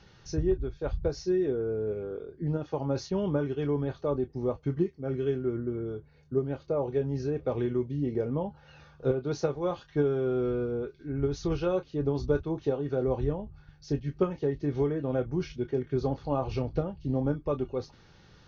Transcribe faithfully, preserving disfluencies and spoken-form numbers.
Essayer de faire passer euh, une information malgré l'omerta des pouvoirs publics, malgré le, le, l'omerta organisée par les lobbies également, euh, de savoir que le soja qui est dans ce bateau qui arrive à l'Orient, c'est du pain qui a été volé dans la bouche de quelques enfants argentins qui n'ont même pas de quoi se...